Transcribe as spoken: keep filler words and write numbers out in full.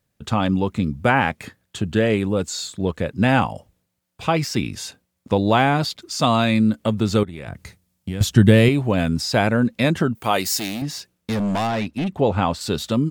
A time looking back. Today, let's look at now. Pisces, the last sign of the zodiac. Yesterday, when Saturn entered Pisces, in my equal house system,